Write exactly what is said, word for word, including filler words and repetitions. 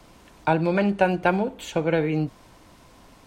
El moment tan temut sobrevingué.